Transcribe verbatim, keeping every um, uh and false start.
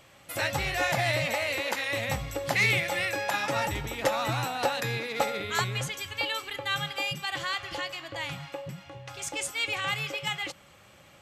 सज रहे हैं श्री वृंदावन बिहारी। आप में से जितने लोग वृंदावन गए एक बार हाथ उठा के बताएं किस किसने बिहारी जी का दर्शन